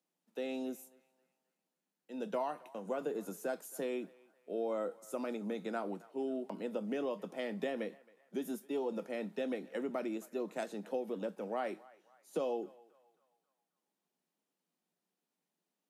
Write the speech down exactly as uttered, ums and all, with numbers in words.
things in the dark, whether it's a sex tape or somebody making out with who. I'm in the middle of the pandemic. This is still in the pandemic. Everybody is still catching COVID left and right. So